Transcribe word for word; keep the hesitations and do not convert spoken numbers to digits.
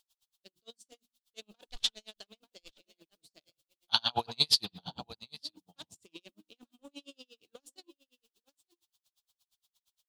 Entonces, te embarcas inmediatamente en el crucero. Ah, buenísimo, ah, buenísimo. Ah, sí, es muy, lo hacen, lo hacen